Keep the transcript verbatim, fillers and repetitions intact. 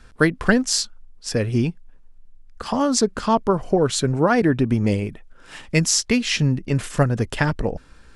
"Great Prince," said he, "cause a copper horse and rider to be made, and stationed in front of the capital.